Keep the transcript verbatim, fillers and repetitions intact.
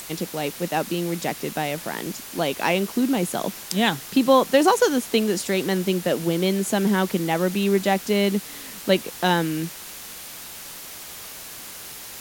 romantic life without being rejected by a friend. Like, I include myself. Yeah. People, there's also this thing that straight men think that women somehow can never be rejected. Like, um,